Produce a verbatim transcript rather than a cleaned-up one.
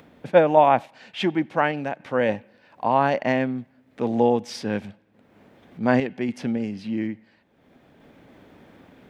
of her life, she'll be praying that prayer. I am the Lord's servant. May it be to me as you